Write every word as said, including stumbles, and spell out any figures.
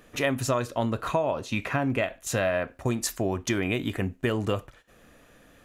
which emphasised on the cars. You can get uh, points for doing it. You can build up